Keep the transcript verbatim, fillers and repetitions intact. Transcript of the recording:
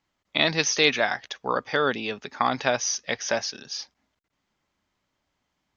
And his stage act were a parody of the contest's excesses.